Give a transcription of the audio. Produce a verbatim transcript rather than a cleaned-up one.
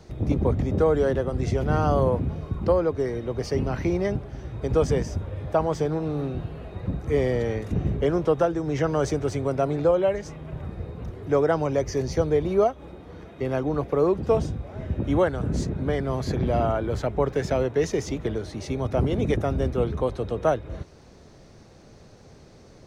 tipo escritorio, aire acondicionado, todo lo que, lo que se imaginen. Entonces, estamos en un, eh, en un total de un millón novecientos cincuenta mil dólares. Logramos la exención del I V A en algunos productos y bueno, menos la, los aportes a B P S sí que los hicimos también y que están dentro del costo total.